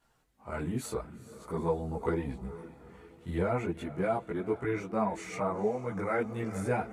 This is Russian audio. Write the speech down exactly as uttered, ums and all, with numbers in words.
«Алиса», — сказал он укоризненно, — «я же тебя предупреждал, с шаром играть нельзя».